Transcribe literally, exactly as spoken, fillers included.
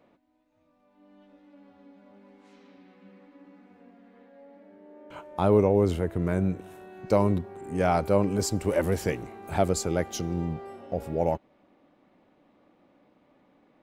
I would always recommend don't, yeah, don't listen to everything. Have a selection of what are